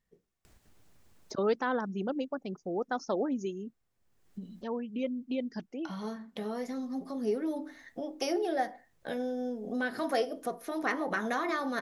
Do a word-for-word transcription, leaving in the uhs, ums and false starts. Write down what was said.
Trời ơi, tao làm gì mất mỹ quan thành phố, tao xấu hay gì? Eo ơi, điên điên thật ý. Ờ, trời ơi, không không không hiểu luôn. Kiểu như là ừm, mà không phải không phải một bạn đó đâu, mà